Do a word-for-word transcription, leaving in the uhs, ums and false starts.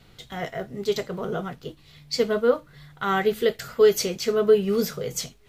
যেটাকে বললাম আর কি সেভাবেও রিফ্লেক্ট হয়েছে, সেভাবেও ইউজ হয়েছে।